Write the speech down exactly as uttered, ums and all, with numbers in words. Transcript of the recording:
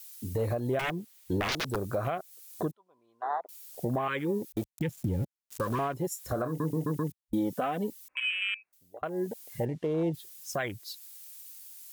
देहल्यां लालदुर्गः कुतुबमीनार हुमायूं इत्यस्य समाधिस्थलम् एतानि world heritage sites